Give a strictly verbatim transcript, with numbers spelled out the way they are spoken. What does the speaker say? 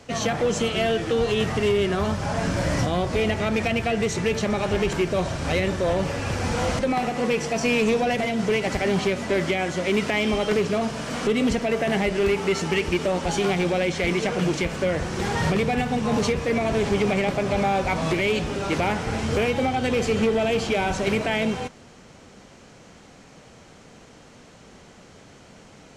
Siya po si L two E three, no? Okay, naka-mechanical disc brake siya mga katrobiks dito. Ayan po. Ito mga katrobiks, kasi hiwalay pa yung brake at saka yung shifter dyan. So anytime mga katrobiks, no? Pwede mo siya palitan ng hydraulic disc brake dito kasi nga hiwalay siya, hindi siya combo shifter. Maliban lang kung combo shifter mga katrobiks, medyo mahirapan ka mag-upgrade, di ba? Pero ito mga katrobiks, hiwalay siya. So anytime